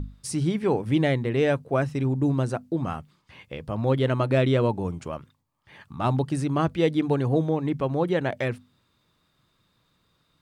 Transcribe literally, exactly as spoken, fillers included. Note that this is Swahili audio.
Si hivyo vinaendelea kuathiri huduma za umma e, pamoja na magari ya wagonjwa. Maambukizi mapya jimboni humo ni pamoja na elfu